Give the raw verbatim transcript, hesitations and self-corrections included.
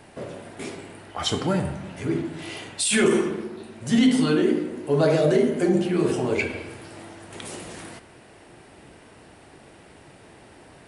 À ce point? Eh oui. Sur dix litres de lait, on va garder un kilo de fromage.